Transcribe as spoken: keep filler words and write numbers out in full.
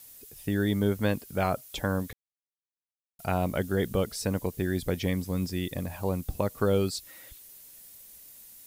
theory movement, that term. Um, a great book, Cynical Theories by James Lindsay and Helen Pluckrose.